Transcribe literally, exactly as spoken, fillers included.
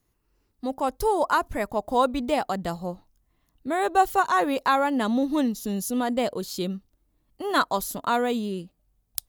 Mokɔtoo aprɛ kɔkɔɔ bi dɛ ɔda hɔ. Merebɛfa awe ara na muhuu sunsuma dɛ ohyɛm. Na ɔso ara yie.